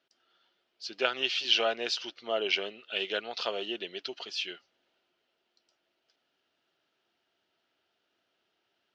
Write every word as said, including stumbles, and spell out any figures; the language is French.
Ce dernier fils Johannes Loutma le Jeune a également travaillé les métaux précieux.